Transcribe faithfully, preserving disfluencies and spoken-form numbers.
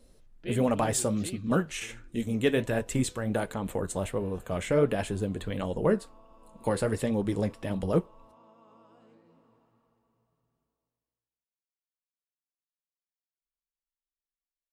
If you want to buy some merch, you can get it at teespring.com forward slash Rebel with Cause Show. Dashes in between all the words. Of course, everything will be linked down below.